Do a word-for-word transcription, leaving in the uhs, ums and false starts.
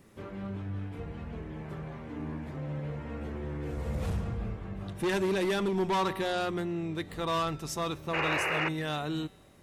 في هذه الأيام المباركة من ذكرى انتصار الثورة الإسلامية